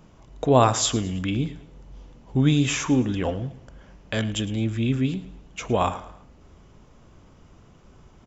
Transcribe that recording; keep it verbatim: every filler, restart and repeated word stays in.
Kwa Soon Bee, Wee Shoo Leong and Genevieve Chua.